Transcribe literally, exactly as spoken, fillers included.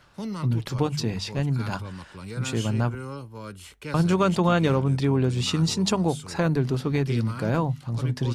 오늘 두 번째 시간입니다. 잠시 만나. 한 주간 동안 여러분들이 올려주신 신청곡 사연들도 소개해드리니까요. 방송 들으